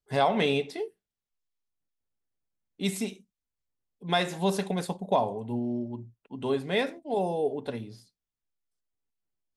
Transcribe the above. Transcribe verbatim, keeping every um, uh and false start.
Realmente. E se. Mas você começou por qual? O do o dois mesmo ou o três?